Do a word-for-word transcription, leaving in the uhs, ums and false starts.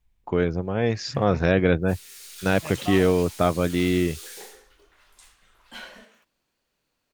coisa, mas são as regras, né? Na época que eu tava ali